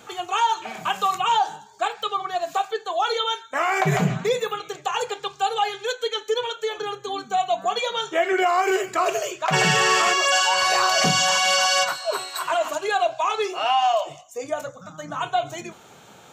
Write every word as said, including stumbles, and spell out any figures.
என்றால் அந்த ஒரு நாள் கருத்து முகமணியாக தப்பித்த ஓடியவன் நீதிமன்றத்தில் தாலி கட்டும் தருவாயில் நிறுத்துங்கள் திருமணத்தை என்று எடுத்து கொடுத்த அந்த கொடியவன் என்னுடைய ஆறு காதலி சரியான பாவி செய்யாத குற்றத்தை நான் தான் செய்து